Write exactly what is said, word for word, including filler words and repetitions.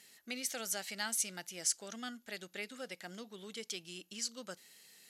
Министерот за финансии Матијас Корман предупредува дека многу луѓе ќе ги изгубат